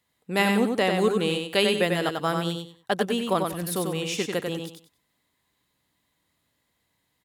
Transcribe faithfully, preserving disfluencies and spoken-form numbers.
Mahmoud Taymour نے کئی بین الاقوامی ادبی کانفرنسوں میں شرکتیں کی۔